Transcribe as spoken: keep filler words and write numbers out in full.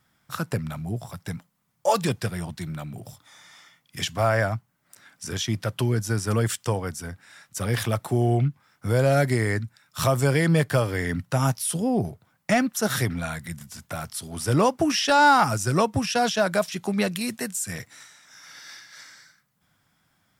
איך אתם נמוך? אתם עוד יותר יורדים נמוך. יש בעיה. זה שיטטו את זה, זה לא יפתור את זה. צריך לקום ולהגיד, חברים יקרים, תעצרו. הם צריכים להגיד את זה, תעצרו. זה לא בושה, זה לא בושה שאגף שיקום יגיד את זה.